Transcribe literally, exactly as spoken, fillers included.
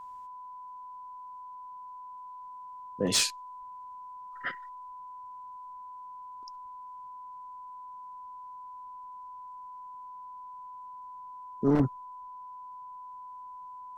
ماشي. مم.